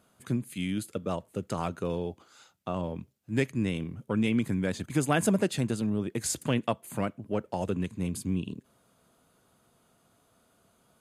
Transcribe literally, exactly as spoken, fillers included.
confused about the doggo um, nickname or naming convention because Land Samantha Chang doesn't really explain up front what all the nicknames mean.